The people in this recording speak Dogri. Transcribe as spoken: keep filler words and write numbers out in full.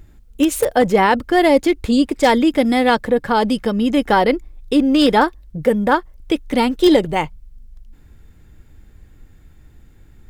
इस अजैबघरै च ठीक चाल्ली कन्नै रक्ख रखाऽ दी कमी दे कारण एह् न्हेरा, गंदा ते क्रैंह्की लगदा ऐ।